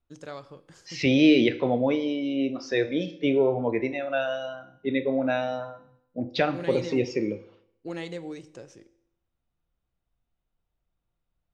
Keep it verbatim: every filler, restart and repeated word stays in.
el trabajo. Sí, y es como muy, no sé, místico, como que tiene una, tiene como una, un charm, Un por aire, así decirlo. un aire budista, sí.